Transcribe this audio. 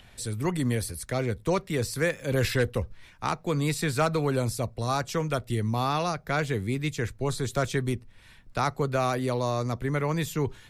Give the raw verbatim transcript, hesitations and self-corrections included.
Drugi mjesec, kaže, to ti je sve rešeto. Ako nisi zadovoljan sa plaćom, da ti je mala, kaže, vidit ćeš poslije šta će biti. Tako da, jel, na primjer, oni su